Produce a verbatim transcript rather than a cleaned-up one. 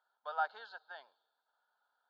But like, here's the thing.